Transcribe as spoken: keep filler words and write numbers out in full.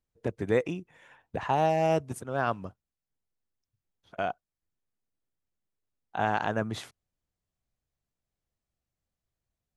ابتدائي لحد ثانويه عامه. آه، آه، انا مش